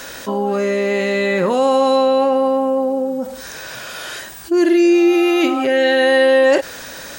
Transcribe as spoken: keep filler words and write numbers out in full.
Rie